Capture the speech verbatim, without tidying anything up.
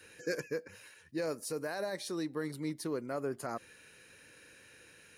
Yeah, so that actually brings me to another topic.